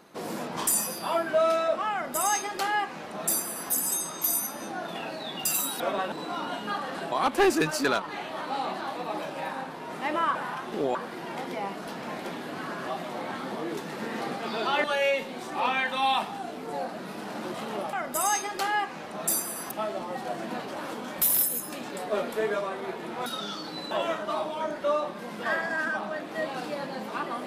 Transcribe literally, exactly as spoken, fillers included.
二十二十八现在。哇，太神奇了！来嘛！哇！二十二十多。二十多现在。二十多二十多。嗯，这边吧你。二十多二十多。啊，我的天呐，啥行？